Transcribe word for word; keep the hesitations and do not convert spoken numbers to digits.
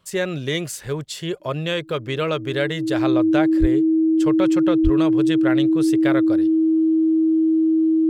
Asian ଲିଙ୍କ୍‌ସ୍ ହେଉଛି ଅନ୍ୟ ଏକ ବିରଳ ବିରାଡ଼ି ଯାହା ଲଦ୍ଦାଖ୍‌ରେ ଛୋଟ ଛୋଟ ତୃଣଭୋଜୀ ପ୍ରାଣୀଙ୍କୁ ଶିକାର କରେ ।